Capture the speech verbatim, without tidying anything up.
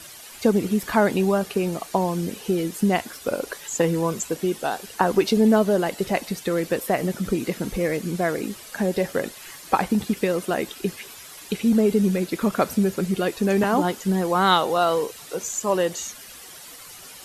told me that he's currently working on his next book. So he wants the feedback. Uh, which is another like detective story, but set in a completely different period and very kind of different. But I think he feels like if if he made any major cock-ups in this one, he'd like to know now. I'd like to know. Wow, well, a solid